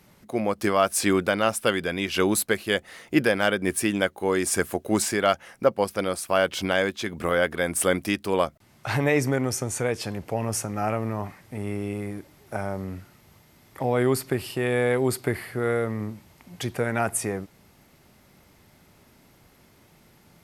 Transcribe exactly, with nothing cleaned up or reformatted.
motivaciju da nastavi da niže uspjehe i da je naredni cilj na koji se fokusira da postane osvajač najvećeg broja Grand Slam titula. Neizmjerno sam srećan i ponosan, naravno. I um, ovaj uspjeh je uspjeh um, čitave nacije.